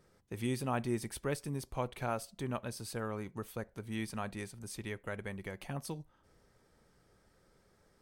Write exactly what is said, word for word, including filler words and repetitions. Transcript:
The views and ideas expressed in this podcast do not necessarily reflect the views and ideas of the City of Greater Bendigo Council